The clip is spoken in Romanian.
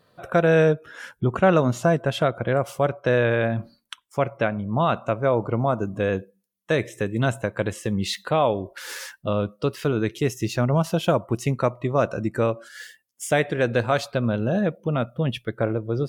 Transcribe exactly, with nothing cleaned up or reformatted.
care lucra la un site așa, care era foarte, foarte animat, avea o grămadă de texte din astea care se mișcau, tot felul de chestii și am rămas așa puțin captivat. Adică site-urile de H T M L până atunci pe care le văzut